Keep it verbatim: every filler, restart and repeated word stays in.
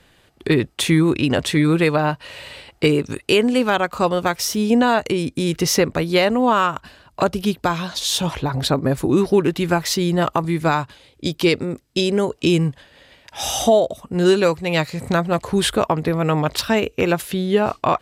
øh, tyve enogtyve. Det var øh, endelig var der kommet vacciner i, i december-januar, og det gik bare så langsomt med at få udrullet de vacciner, og vi var igennem endnu en hård nedlukning. Jeg kan knap nok huske, om det var nummer tre eller fire, og